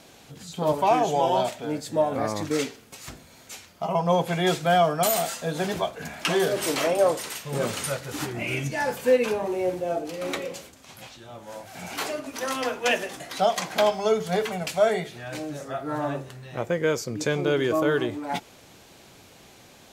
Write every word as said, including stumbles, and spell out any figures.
It's a firewall out there. Needs smaller. That's too big. I don't know if it is now or not. Is anybody here? Hang on. Hey, it's got a fitting on the end of it. Anyway. Something grommet with it. Something come loose and hit me in the face. Yeah, right. I think that's some ten W thirty.